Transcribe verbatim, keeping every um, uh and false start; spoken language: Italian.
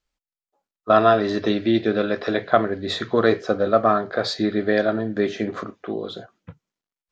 L'analisi dei video delle telecamere di sicurezza della banca si rivelano invece infruttuose.